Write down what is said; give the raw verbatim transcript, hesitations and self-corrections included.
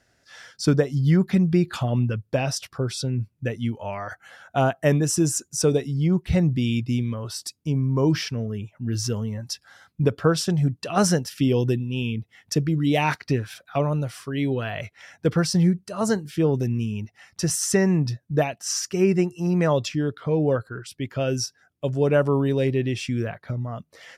so that you can become the best person that you are. Uh, and this is so that you can be the most emotionally resilient, the person who doesn't feel the need to be reactive out on the freeway, the person who doesn't feel the need to send that scathing email to your coworkers because of whatever related issue that come up.